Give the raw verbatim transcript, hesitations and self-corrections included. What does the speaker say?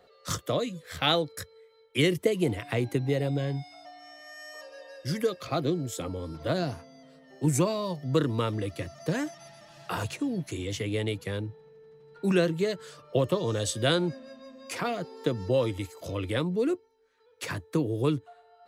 Xitoy xalq ertagini aytib beraman. Juda qadim zamonda uzoq bir mamlakatda aka-uka yashagan ekan. Ularga ota-onasidan katta boylik qolgan bo'lib, katta o'g'il